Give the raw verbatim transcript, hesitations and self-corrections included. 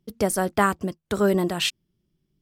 der Soldat mit dröhnender Stimme.